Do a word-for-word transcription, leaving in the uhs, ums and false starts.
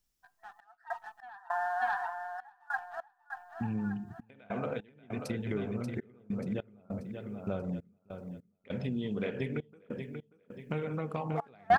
Ừ. Cái não đó là giống như trên trường nó kiểu bệnh nhân bệnh nhân là là cảnh thiên nhiên và đẹp nhất nước, nhất nước nó nó có mấy cái làng